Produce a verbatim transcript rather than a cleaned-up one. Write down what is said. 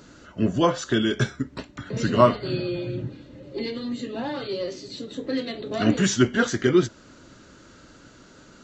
On voit ce qu'elle est. C'est grave. Et, et les non-musulmans, ce ne sont pas les mêmes droits. Et en plus, le pire, c'est qu'elle ose.